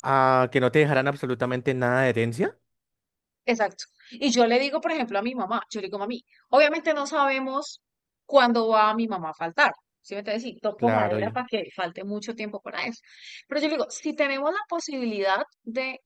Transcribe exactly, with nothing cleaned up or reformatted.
a que no te dejaran absolutamente nada de herencia. Exacto. Y yo le digo, por ejemplo, a mi mamá, yo le digo, mami, obviamente no sabemos cuándo va mi mamá a faltar. ¿Sí me entiendes? Sí, toco Claro, madera y para que falte mucho tiempo para eso. Pero yo le digo, si tenemos la posibilidad de